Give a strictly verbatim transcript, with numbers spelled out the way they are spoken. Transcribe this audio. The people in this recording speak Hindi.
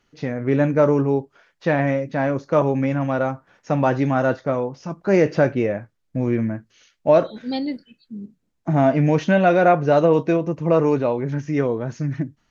चाहे विलन का रोल हो, चाहे चाहे उसका हो मेन हमारा संभाजी महाराज का हो, सबका ही अच्छा किया है मूवी में। और मैंने देखी। हाँ, इमोशनल अगर आप ज्यादा होते हो तो थोड़ा रो जाओगे, बस ये होगा इसमें।